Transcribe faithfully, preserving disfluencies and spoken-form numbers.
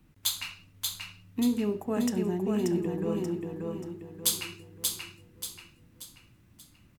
Mji mkuu wa Tanzania ni Dodoma.